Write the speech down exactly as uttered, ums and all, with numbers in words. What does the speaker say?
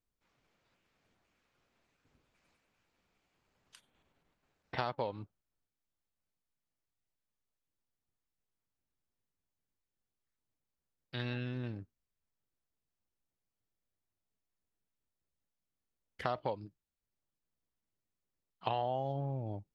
ครับผมอืมครับผมอ๋อ